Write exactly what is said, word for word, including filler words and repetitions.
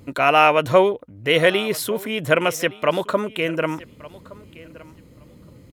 कालावधौ देहली सूफीधर्मस्य प्रमुखं केन्द्रम्